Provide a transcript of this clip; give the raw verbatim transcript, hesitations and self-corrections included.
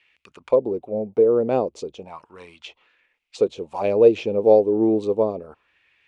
but the public won't bear him out such an outrage, such a violation of all the rules of honor.